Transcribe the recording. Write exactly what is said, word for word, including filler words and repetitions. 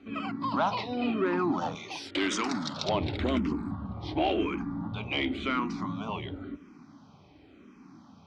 Raccoon Railways. There's only one problem. Smallwood. The name sounds familiar.